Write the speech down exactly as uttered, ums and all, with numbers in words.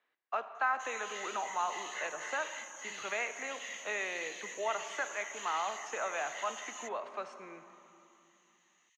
Og der deler du enormt meget ud af dig selv, dit privatliv. Øh, du bruger dig selv rigtig meget til at være frontfigur for sådan